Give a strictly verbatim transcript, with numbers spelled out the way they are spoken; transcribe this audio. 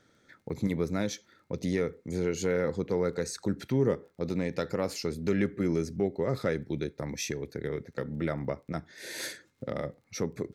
От ніби, знаєш, от є вже готова якась скульптура, а до неї так раз щось доліпили з боку, а хай буде там ще от така, така блямба, на, щоб